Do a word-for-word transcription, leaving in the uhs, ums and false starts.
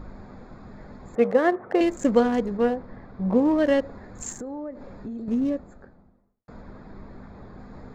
Цыганская свадьба, город, соль, Илецк.